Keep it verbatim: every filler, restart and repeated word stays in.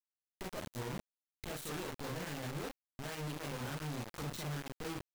tiếp cận vốn. Theo số liệu của Ngân hàng Nhà nước, ngay những ngày đầu năm hai nghìn không trăm hai mươi tư,